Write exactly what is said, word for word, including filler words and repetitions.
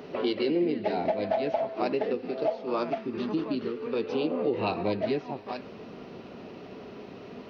Querendo me dar, vadia safada, então fica suave que o dedo impedindo, pode empurrar, vadia safada.